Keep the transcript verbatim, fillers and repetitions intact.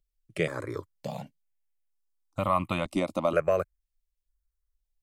kehriuttaan. Rantoja kiertävälle vale